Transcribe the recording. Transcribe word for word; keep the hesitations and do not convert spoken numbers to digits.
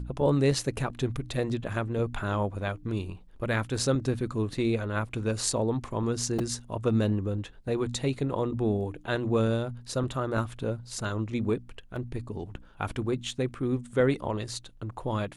Upon this the captain pretended to have no power without me, but after some difficulty and after their solemn promises of amendment, they were taken on board and were, some time after, soundly whipped and pickled, after which they proved very honest and quiet